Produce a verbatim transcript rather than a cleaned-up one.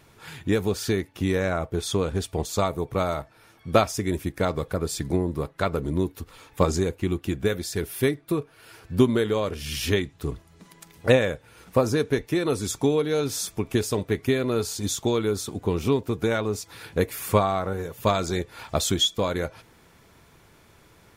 E é você que é a pessoa responsável para dar significado a cada segundo, a cada minuto, fazer aquilo que deve ser feito do melhor jeito. É fazer pequenas escolhas, porque são pequenas escolhas, o conjunto delas é que fazem a sua história